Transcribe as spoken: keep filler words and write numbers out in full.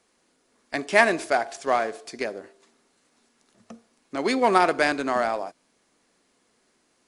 and can in fact thrive together. Now, we will not abandon our allies.